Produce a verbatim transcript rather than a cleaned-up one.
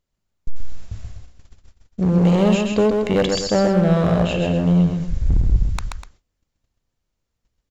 Между персонажами.